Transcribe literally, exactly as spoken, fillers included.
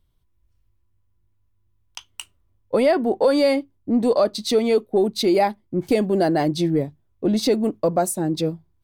Onye bụ onye ndu ọchịchị onye kwuo uche ya nke mbụ na Naịjirịa? Olusegun Obasanjo.